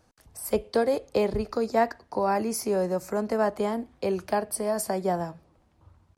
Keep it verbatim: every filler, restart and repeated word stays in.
Sektore herrikoiak koalizio edo fronte batean elkartzea zaila da.